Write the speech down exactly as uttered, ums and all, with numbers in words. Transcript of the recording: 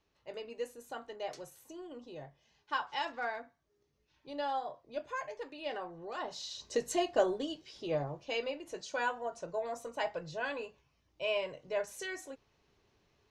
And maybe this is something that was seen here. However, you know, your partner could be in a rush to take a leap here, okay? Maybe to travel, to go on some type of journey, and they're seriously